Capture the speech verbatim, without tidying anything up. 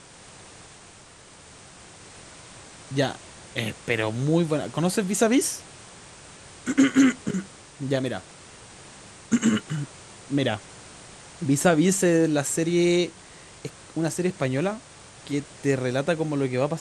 Ya, eh, pero muy buena. ¿Conoces Vis a Vis? Ya, mira. Mira, Vis a Vis es la serie, es una serie española que te relata como lo que va a pasar